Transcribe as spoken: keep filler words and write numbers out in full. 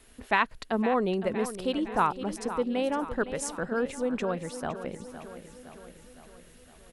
In fact, a morning that Miss Katy thought must have been made on purpose for her to enjoy herself in.